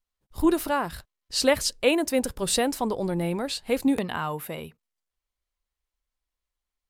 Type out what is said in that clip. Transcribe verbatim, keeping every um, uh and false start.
Goede vraag. Slechts eenentwintig procent van de ondernemers heeft nu een A O V.